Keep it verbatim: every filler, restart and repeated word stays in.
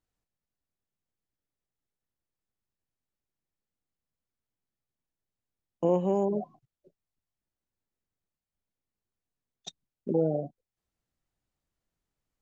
Mhm. Yeah.